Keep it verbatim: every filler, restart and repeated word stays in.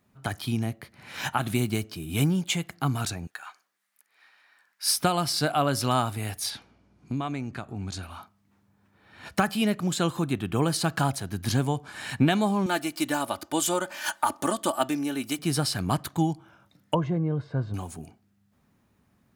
tatínek a dvě děti, Jeníček a Mařenka. Stala se ale zlá věc. Maminka umřela. Tatínek musel chodit do lesa kácet dřevo, nemohl na děti dávat pozor a proto, aby měli děti zase matku, oženil se znovu.